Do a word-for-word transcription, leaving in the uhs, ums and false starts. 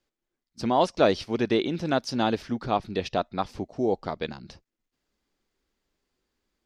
Zum Ausgleich wurde der internationale Flughafen der Stadt nach Fukuoka benannt.